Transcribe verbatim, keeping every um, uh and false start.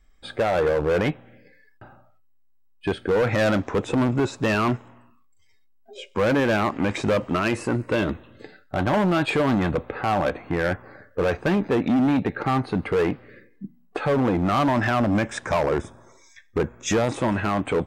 sky already. Just go ahead and put some of this down, spread it out, mix it up nice and thin. I know I'm not showing you the palette here, but I think that you need to concentrate totally not on how to mix colors, but just on how to